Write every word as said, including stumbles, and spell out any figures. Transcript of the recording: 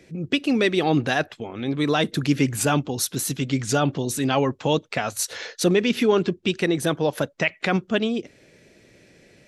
Picking maybe on that one, and we like to give examples, specific examples in our podcasts. So maybe if you want to pick an example of a tech company